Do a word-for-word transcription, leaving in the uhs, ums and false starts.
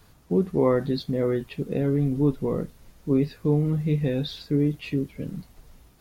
Woodward is married to Erin Woodward, with whom he has three children.